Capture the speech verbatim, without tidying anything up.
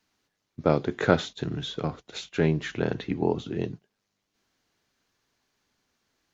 about the customs of the strange land he was in.